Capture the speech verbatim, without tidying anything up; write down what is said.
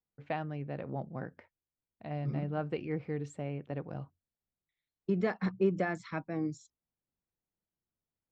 family that it won't work. And mm-hmm. I love that you're here to say that it will. It, do, it does happen